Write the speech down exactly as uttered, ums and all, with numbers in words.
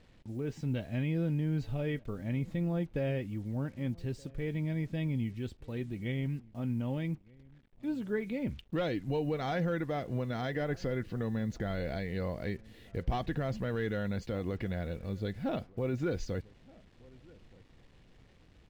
listen to any of the news hype or anything like that, you weren't anticipating anything, and you just played the game unknowing, it was a great game. Right. Well, when I heard about, when I got excited for No Man's Sky, I, you know, I, it popped across my radar, and I started looking at it. I was like, huh, what is this? So I